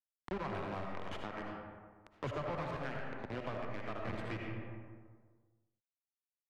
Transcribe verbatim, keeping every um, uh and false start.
Punainen laukkausväri, koska punaisen näin jopa tekee tarpeeksi.